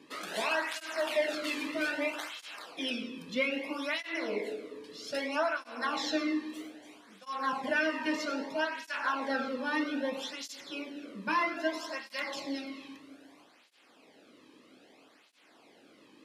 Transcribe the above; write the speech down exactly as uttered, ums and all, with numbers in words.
Bardzo determinowany i dziękujemy seniorom naszym, bo naprawdę są tak zaangażowani we wszystkim. Bardzo serdecznie